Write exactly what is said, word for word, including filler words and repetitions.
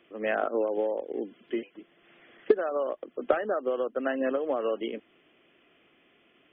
ခင်ဗျာဟိုဘောဒီစစ်တာတော့တိုင်းတာတော့တနိုင်ငံလုံးမှာတော့ဒီ